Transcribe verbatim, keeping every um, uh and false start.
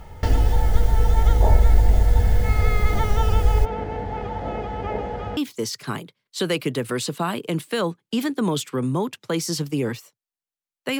This kind, so they could diversify and fill even the most remote places of the Earth. They